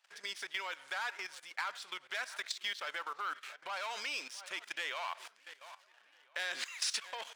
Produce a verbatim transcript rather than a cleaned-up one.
to me, he said, you know what, that is the absolute best excuse I've ever heard. By all means, take the day off. And so